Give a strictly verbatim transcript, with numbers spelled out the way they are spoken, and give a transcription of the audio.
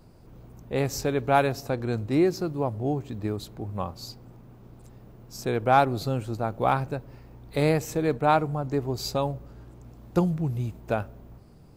é celebrar esta grandeza do amor de Deus por nós. Celebrar os anjos da guarda é celebrar uma devoção tão bonita,